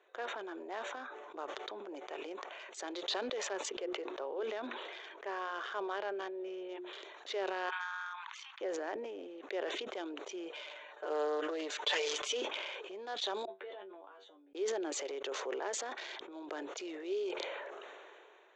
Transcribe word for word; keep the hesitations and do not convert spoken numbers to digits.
kafa na amin'ny hafa mba hampitombo ny talenta. Izany rehetra izany resantsika teto daholo ka hamarana ny fiaraha-monitsika izany mpiara-fity amin'ity lohahevitra ity. Inona ary izany moa pera no azo amehezana izay rehetra voalaza momba an'ity hoe